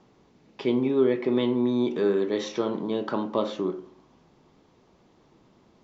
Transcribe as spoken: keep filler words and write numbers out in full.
Can YOU recommend Me A Restaurant near Kempas Road